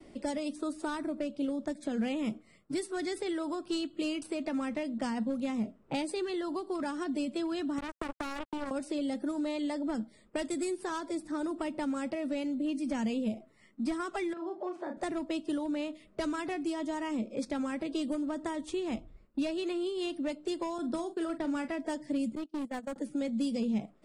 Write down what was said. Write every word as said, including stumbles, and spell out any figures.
कर एक सौ साठ रुपए किलो तक चल रहे हैं, जिस वजह से लोगों की प्लेट से टमाटर गायब हो गया है। ऐसे में लोगों को राहत देते हुए भारत सरकार की ओर से लखनऊ में लगभग प्रतिदिन सात स्थानों पर टमाटर वैन भेजी जा रही है, जहां पर लोगों को सत्तर रुपए किलो में टमाटर दिया जा रहा है। इस टमाटर की गुणवत्ता अच्छी है। यही नहीं, एक व्यक्ति को दो किलो टमाटर तक खरीदने की इजाजत इसमें दी गई है।